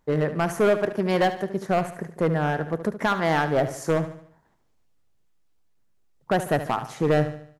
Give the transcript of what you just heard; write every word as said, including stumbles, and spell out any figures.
Eh, ma solo perché mi hai detto che ce l'ho scritto in erbo. Tocca a me adesso. Questa è facile.